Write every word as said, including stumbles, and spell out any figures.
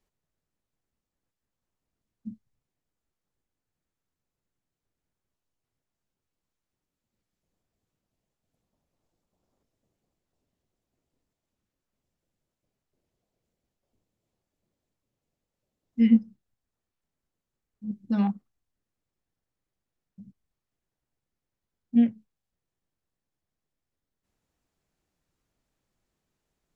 Mhm. Exactement. Mm.